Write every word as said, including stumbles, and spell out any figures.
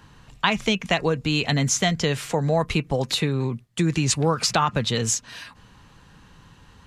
I think that would be an incentive for more people to do these work stoppages